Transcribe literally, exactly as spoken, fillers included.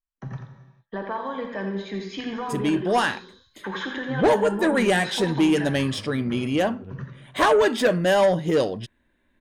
La parole est à Monsieur Sylvain to be black. Pour soutenir what would the reaction be in the mainstream media? How would Jemele Hill